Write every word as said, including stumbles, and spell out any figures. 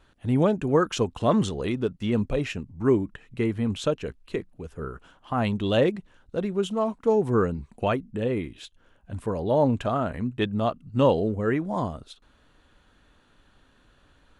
and he went to work so clumsily that the impatient brute gave him such a kick with her hind leg that he was knocked over and quite dazed, and for a long time did not know where he was.